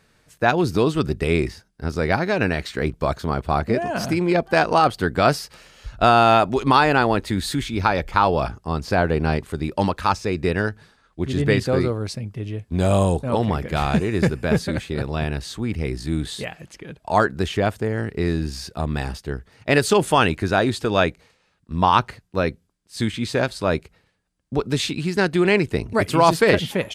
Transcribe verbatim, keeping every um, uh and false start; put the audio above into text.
That was those were the days. I was like, I got an extra eight bucks in my pocket. Yeah. Steam me up that lobster, Gus. Uh, Maya and I went to Sushi Hayakawa on Saturday night for the omakase dinner, which you is didn't basically eat those over a sink, did you? No. Okay, oh my good. God, it is the best sushi in Atlanta. Sweet Jesus. Yeah, it's good. Art, the chef there, is a master, and it's so funny because I used to like mock like sushi chefs, like what the he's not doing anything. Right, it's raw fish. fish.